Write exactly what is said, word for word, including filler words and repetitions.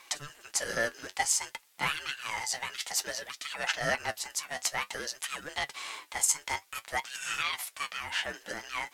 Das sind deine, also wenn ich das mal so richtig überschlagen habe, sind es aber zweitausendvierhundert. Das sind dann etwa die Hälfte der Schimpeln, ja.